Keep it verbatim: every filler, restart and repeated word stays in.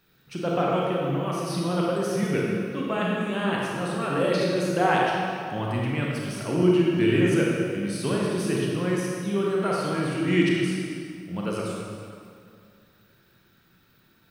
Da paróquia Nossa Senhora Aparecida, do bairro Linhares, na zona leste da cidade, com atendimentos de saúde, beleza, emissões de certidões e orientações jurídicas. Uma das ações